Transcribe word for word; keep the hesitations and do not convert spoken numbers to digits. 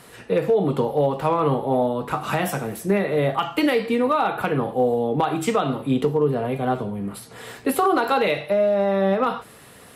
フォームと球の速さがですね、合ってないっていうのが彼の、まあ、一番のいいところじゃないかなと思います。で、その中で、えー、まあ、